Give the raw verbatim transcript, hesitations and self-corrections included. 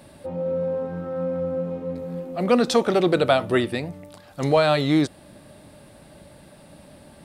I'm going to talk a little bit about breathing and why I use